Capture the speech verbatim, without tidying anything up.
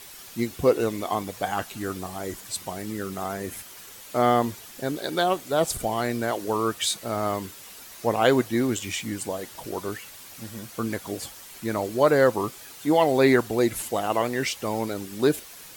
You can put it on the, on the back of your knife, the spine of your knife. Um, and and that, that's fine. That works. Um, what I would do is just use like quarters mm-hmm. or nickels, you know, whatever. If you want to lay your blade flat on your stone and lift